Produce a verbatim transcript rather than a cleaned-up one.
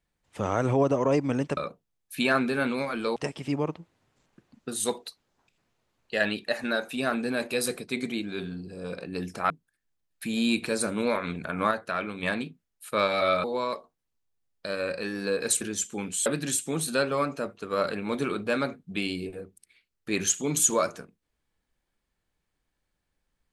فهل هو ده قريب من اللي انت في عندنا نوع اللي هو بتحكي فيه برضو؟ بالظبط. يعني احنا في عندنا كذا كاتيجوري للتعلم، في كذا نوع من انواع التعلم يعني. فهو الاسم ريسبونس، رابيد ريسبونس ده اللي هو انت بتبقى الموديل قدامك بي بيرسبونس وقتا.